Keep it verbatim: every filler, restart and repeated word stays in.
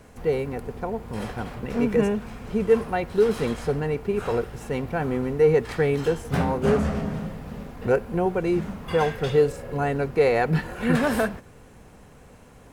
staying at the telephone company mm-hmm. because he didn't like losing so many people at the same time. I mean, they had trained us and all this, but nobody fell for his line of gab.